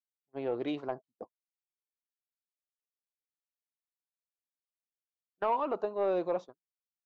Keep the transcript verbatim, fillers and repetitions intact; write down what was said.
medio gris, blanquito. No, lo tengo de decoración.